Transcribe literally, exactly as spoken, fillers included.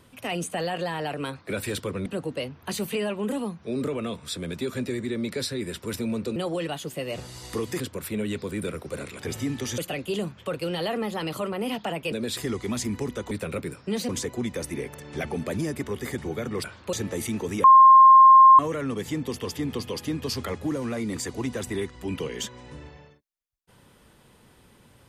A instalar la alarma. Gracias por venir. No se preocupe. ¿Ha sufrido algún robo? Un robo no. Se me metió gente a vivir en mi casa y después de un montón... No vuelva a suceder. Proteges, por fin hoy he podido recuperarla. trescientos... Pues tranquilo, porque una alarma es la mejor manera para que... Deme que lo que más importa con tan rápido. No sé... Con Securitas Direct, la compañía que protege tu hogar los sesenta y cinco días. Ahora al novecientos doscientos doscientos o calcula online en securitas direct punto es.